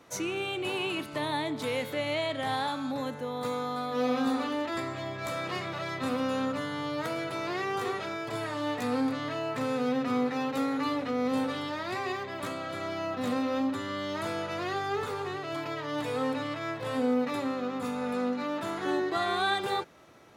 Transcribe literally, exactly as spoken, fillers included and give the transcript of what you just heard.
Συνήρθαν και φέρα μου το